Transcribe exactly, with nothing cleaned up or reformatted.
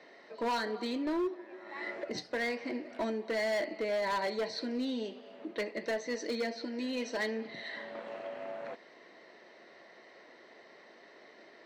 Coandino sprechen und der, der Yasuni, das ist, Yasuni ist ein